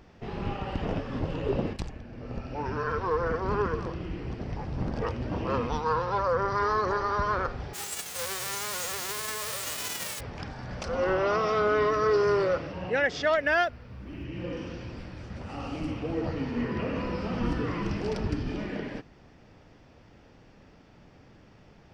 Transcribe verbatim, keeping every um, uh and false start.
You gotta shorten up.